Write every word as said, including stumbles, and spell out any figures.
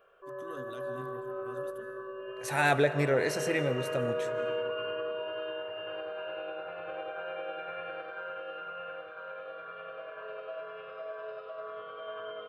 Título de Black Mirror, ¿lo has visto? Ah, Black Mirror, esa serie me gusta mucho.